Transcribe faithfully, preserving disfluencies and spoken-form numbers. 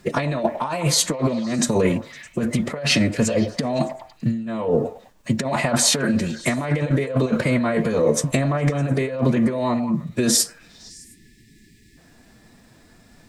I know I struggle mentally with depression because I don't know. I don't have certainty. Am I going to be able to pay my bills? Am I going to be able to go on this